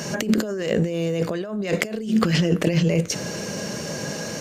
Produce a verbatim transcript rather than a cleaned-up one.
típico de, de, de Colombia. Qué rico es el tres leches.